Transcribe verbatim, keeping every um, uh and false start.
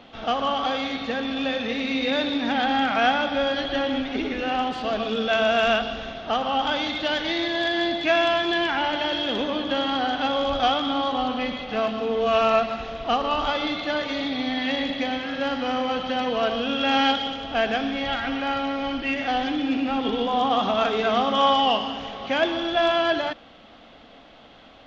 أرأيت الذي ينهى عبدا إذا صلى أرأيت إن كان على الهدى أو أمر بالتقوى أرأيت إن كذب وتولى ألم يعلم بأن الله يرى كلا